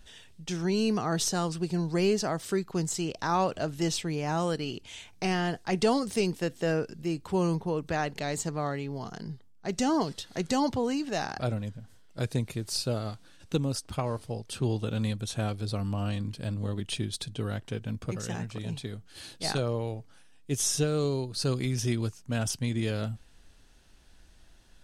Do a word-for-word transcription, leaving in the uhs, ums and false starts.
dream ourselves, we can raise our frequency out of this reality. And I don't think that the, the quote unquote bad guys have already won. I don't. I don't believe that. I don't either. I think it's uh, the most powerful tool that any of us have is our mind and where we choose to direct it and put exactly. our energy into. Yeah. So it's so, so easy with mass media